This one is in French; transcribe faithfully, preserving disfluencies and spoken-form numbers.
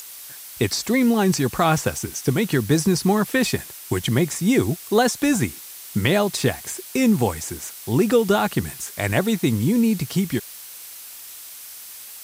It streamlines your processes to make your business more efficient, which makes you less busy. Mail checks, invoices, legal documents, and everything you need to keep your